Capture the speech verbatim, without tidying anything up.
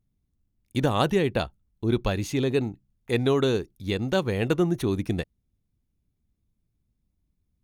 ഇതാദ്യായിട്ടാ ഒരു പരിശീലകൻ എന്നോട് എന്താ വേണ്ടതെന്ന് ചോദിക്കുന്നെ.